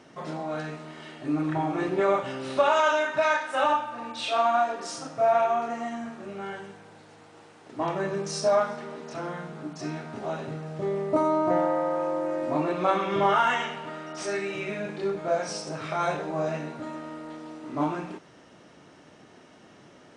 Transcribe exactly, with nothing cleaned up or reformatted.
away. In the moment your father backed up and tried to slip out in the night, the moment it started to turn into your play. The moment my mind said you do best to hide away. The moment